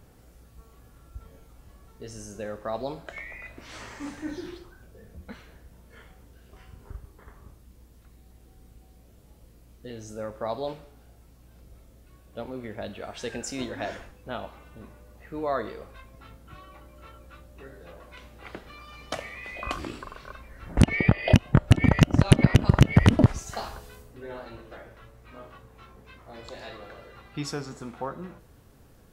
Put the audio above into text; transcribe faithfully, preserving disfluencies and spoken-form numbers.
This is their problem. Is there a problem? Don't move your head, Josh. They can see your head. No. Who are you? Stop. Stop. You're not in the frame. No. I'm just gonna add you on later. He says it's important?